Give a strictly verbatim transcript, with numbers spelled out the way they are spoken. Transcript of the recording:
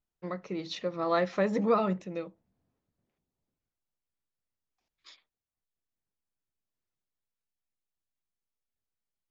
Uma crítica, vai lá e faz igual, entendeu?